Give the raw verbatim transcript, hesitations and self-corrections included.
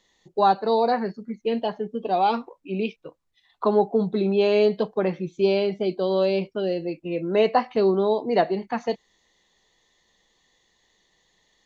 cuatro horas es suficiente, hacen su trabajo y listo. Como cumplimientos por eficiencia y todo esto, de, de que metas que uno, mira, tienes que hacer